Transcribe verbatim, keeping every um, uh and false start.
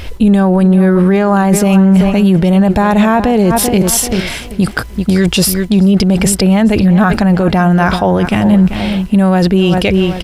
you know, when you're realizing that you've been in a bad habit, it's, it's, you, you're just, you need to make a stand that you're not going to go down in that hole again. And, you know, as we get